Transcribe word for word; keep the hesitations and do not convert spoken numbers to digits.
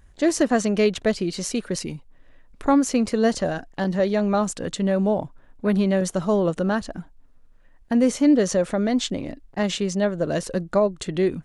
Joseph has engaged Betty to secrecy, promising to let her and her young master to know more when he knows the whole of the matter. And this hinders her from mentioning it, as she is nevertheless agog to do,